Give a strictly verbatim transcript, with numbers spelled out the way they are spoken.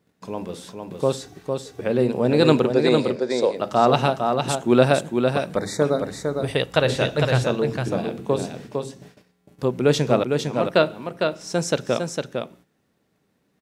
Columbus Columbus cos cos waxay leeyihiin waa inaga number badan number badan dhaqaalaha iskuulaha iskuulaha barashada wixii qarasha dhankaas loo bilaabo because because population kala population kala marka marka sensorka sensorka